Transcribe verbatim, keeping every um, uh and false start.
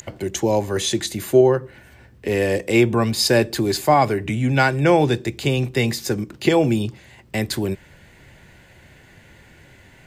Chapter twelve, verse sixty-four. Uh, Abram said to his father, "Do you not know that the king thinks to kill me and to